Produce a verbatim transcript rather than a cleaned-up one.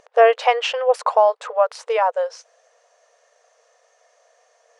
Their attention was called towards the others.